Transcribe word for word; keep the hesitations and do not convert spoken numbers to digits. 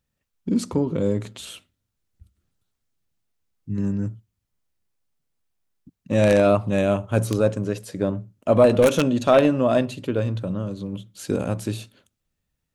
Ist korrekt. Nee, nee. Ja, ja, ja, ja. Halt so seit den Sechzigern. Aber in Deutschland und Italien nur ein Titel dahinter, ne? Also es hat sich